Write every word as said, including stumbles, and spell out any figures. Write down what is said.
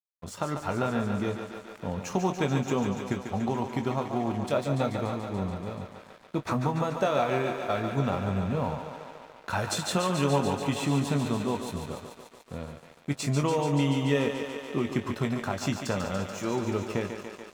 어 살을 발라내는 게 어 초보 때는 좀 이렇게 번거롭기도 하고 좀 짜증나기도 하고 그러는데요. 그 방법만 딱 알 알고 나면은요. 갈치처럼 정말 먹기 쉬운 생선도 없습니다. 예. 그 지느러미에 또 이렇게 붙어있는 가시 있잖아요. 쭉 이렇게